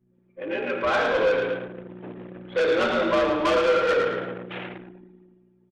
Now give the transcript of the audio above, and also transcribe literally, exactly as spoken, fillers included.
And in the Bible, it says nothing about Mother Earth.